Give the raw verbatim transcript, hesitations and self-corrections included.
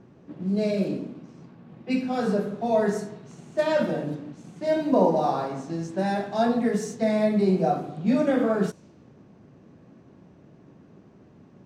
names. Because, of course, seven symbolizes that understanding of universe